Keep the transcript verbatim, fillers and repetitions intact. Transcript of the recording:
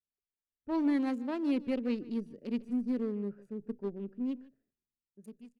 Полное название первой из рецензируемых Салтыковым книг «Записки